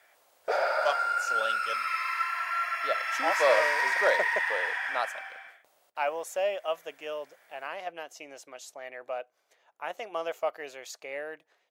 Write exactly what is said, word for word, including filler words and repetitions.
Fucking Slinkin. Yeah, Chufa is great, but not Slinkin. I will say, of the guild, and I have not seen this much slander, but I think motherfuckers are scared